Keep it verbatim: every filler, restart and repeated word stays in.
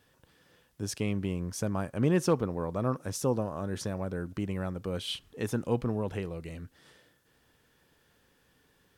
This game being semi, I mean, it's open world. I don't, I still don't understand why they're beating around the bush. It's an open world Halo game.